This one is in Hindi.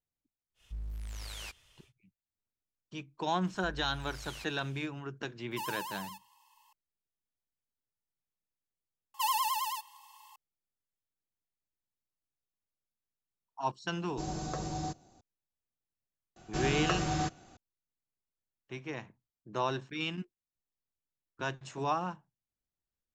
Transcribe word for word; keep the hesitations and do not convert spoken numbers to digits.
कि कौन सा जानवर सबसे लंबी उम्र तक जीवित रहता है? ऑप्शन दो। व्हेल, ठीक है, डॉल्फिन, कछुआ